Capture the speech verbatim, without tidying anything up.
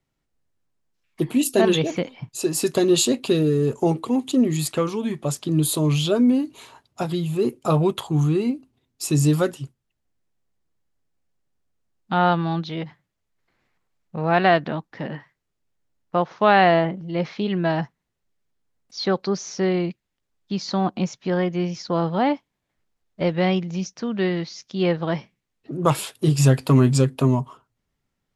Et puis, c'est un Ah, mais échec. c'est... C'est c'est un échec euh, en continu jusqu'à aujourd'hui parce qu'ils ne sont jamais arrivés à retrouver ces évadés. Ah, mon Dieu. Voilà, donc, euh, parfois, euh, les films, euh, surtout ceux qui sont inspirés des histoires vraies, eh bien, ils disent tout de ce qui est vrai. Bah, exactement, exactement.